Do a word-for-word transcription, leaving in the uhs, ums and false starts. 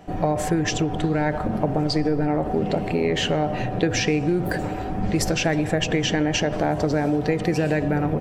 A fő struktúrák abban az időben alakultak ki, és a többségük tisztasági festésen esett át az elmúlt évtizedekben, ahol